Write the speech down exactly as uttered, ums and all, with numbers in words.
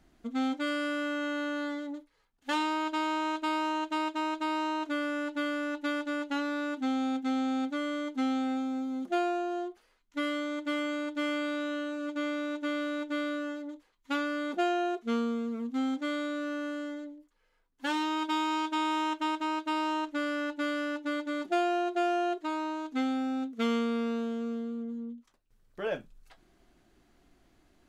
Brilliant.